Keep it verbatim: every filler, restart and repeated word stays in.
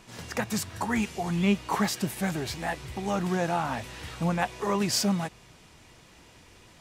It's got this great ornate crest of feathers and that blood-red eye. And when that early sunlight